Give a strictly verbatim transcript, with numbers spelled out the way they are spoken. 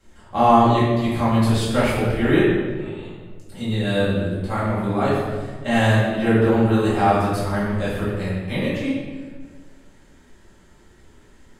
Uh, you, you come into a stressful period in uh, the time of your life, and you don't really have the time, effort, and energy